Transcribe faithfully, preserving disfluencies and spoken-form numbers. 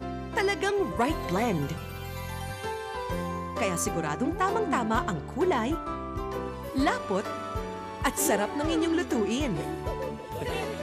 Talagang right blend. Kaya siguradong tamang-tama ang kulay, lapot, at sarap ng inyong lutuin.